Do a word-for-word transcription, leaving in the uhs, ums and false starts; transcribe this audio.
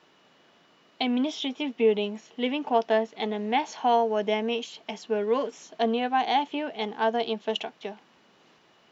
administrative buildings living quarters and a mess hall were damaged as were roads a nearby airfield and other infrastructure